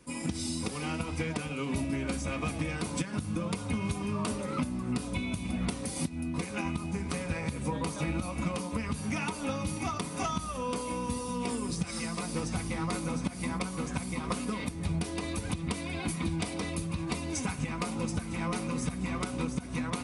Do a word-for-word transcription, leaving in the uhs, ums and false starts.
Una notte dall'umile stava piangendo. Quella notte il telefono strillò come un gallo. Oh, oh. Sta chiamando, sta chiamando, sta chiamando, sta chiamando. Sta chiamando, sta chiamando, sta chiamando, sta chiamando.